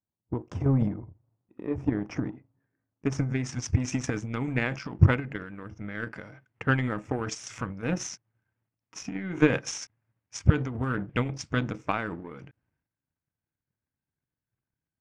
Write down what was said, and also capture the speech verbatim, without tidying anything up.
will kill you if you're a tree. This invasive species has no natural predator in North America, turning our forests from this to this. Spread the word, don't spread the firewood.